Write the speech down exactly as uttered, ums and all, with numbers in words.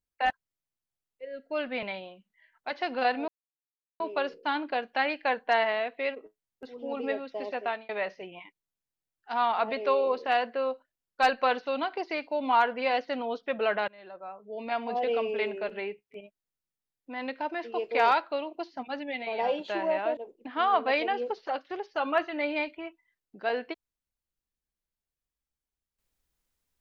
कर- बिल्कुल भी नहीं। अच्छा, घर में वो ये परेशान करता ही करता है, फिर स्कूल में स्कूल भी में भी करता उसकी है फिर। शैतानियां वैसे ही हैं। हाँ, अभी अरे तो शायद कल परसों ना किसी को मार दिया, ऐसे नोज पे ब्लड आने लगा, वो मैम मुझे अरे कंप्लेन कर रही थी। मैंने कहा मैं इसको ये तो क्या करूं, कुछ समझ में नहीं बड़ा आता इशू है है यार। फिर हाँ कि वही मतलब ना, ये। इसको एक्चुअली समझ नहीं है कि गलती